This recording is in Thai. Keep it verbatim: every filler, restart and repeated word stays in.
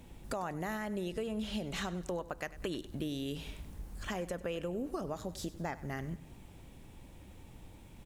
ก่อนหน้านี้ก็ยังเห็นทำตัวปกติดีใครจะไปรู้ว่าเขาคิดแบบนั้น